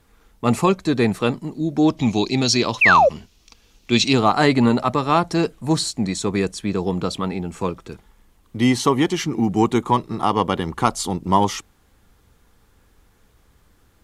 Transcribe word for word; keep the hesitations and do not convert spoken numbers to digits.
Man folgte den fremden U-Booten, wo immer sie auch waren. Durch ihre eigenen Apparate wussten die Sowjets wiederum, dass man ihnen folgte. Die sowjetischen U-Boote konnten aber bei dem Katz und Maus